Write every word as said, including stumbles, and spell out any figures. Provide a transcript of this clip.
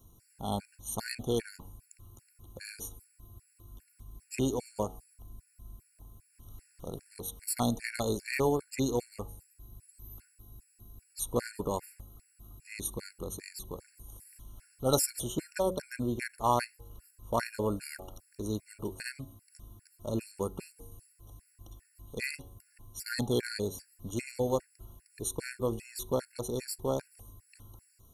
and sine theta is d over, sorry, sine theta is over d over square root of d square plus a square. Let us substitute that and we get r phi double dot is equal to n L over two. Sine theta is g over the square root of g square plus a square